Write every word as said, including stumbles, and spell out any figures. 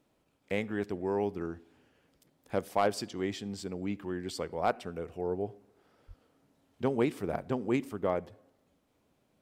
angry at the world or have five situations in a week where you're just like, well, that turned out horrible. Don't wait for that. Don't wait for God